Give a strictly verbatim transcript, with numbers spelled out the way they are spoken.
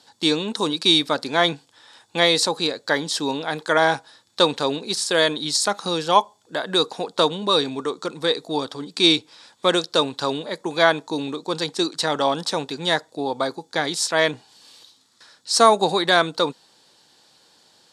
tiếng Thổ Nhĩ Kỳ và tiếng Anh. Ngay sau khi hạ cánh xuống Ankara, Tổng thống Israel Isaac Herzog đã được hộ tống bởi một đội cận vệ của Thổ Nhĩ Kỳ và được Tổng thống Erdogan cùng đội quân danh dự chào đón trong tiếng nhạc của bài quốc ca Israel. Sau cuộc hội đàm, Tổng